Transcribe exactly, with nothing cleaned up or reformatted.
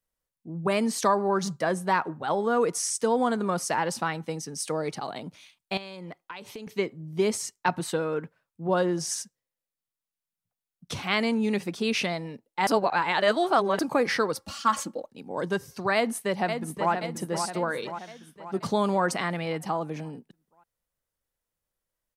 when Star Wars does that well, though, it's still one of the most satisfying things in storytelling. And I think that this episode was canon unification at a level I wasn't quite sure was possible anymore. The threads that have been brought into this story, the Clone Wars animated television